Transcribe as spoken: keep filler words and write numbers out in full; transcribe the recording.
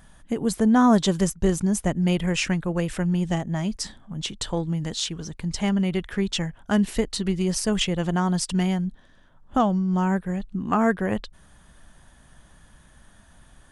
It was the knowledge of this business that made her shrink away from me that night, when she told me that she was a contaminated creature, unfit to be the associate of an honest man. Oh, Margaret, Margaret!